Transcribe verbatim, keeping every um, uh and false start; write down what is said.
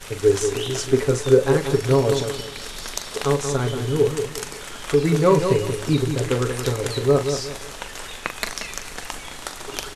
This is because of the act of knowledge outside the door, for we know things even that are external to us.